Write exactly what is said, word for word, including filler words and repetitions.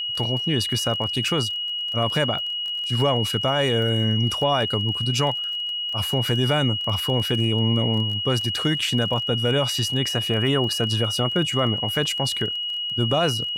ton contenu, est-ce que ça apporte quelque chose? Alors après, bah, tu vois, on fait pareil, euh, nous trois, et comme beaucoup d'autres gens. Parfois, on fait des vannes, parfois, on, fait des, on, on poste des trucs qui n'apportent pas de valeur, si ce n'est que ça fait rire ou que ça divertit un peu, tu vois. Mais en fait, je pense que de base,